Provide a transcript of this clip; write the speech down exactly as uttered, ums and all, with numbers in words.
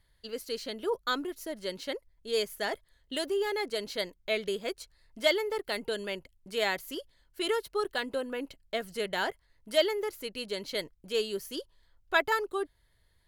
railway స్టేషన్లు Amritsar junction ASR, Ludhiana junction ఎల్డీహెచ్, Jalandhar cantonment JRC, Firozpur cantonment FZR, Jalandhar city junction జేయూసీ, Pathankot